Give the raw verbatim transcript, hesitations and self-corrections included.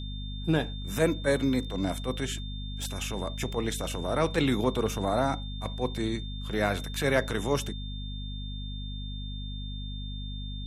Ναι. Δεν παίρνει τον εαυτό της στα σοβα... πιο πολύ στα σοβαρά, ούτε λιγότερο σοβαρά από ό,τι χρειάζεται. Ξέρει ακριβώς τι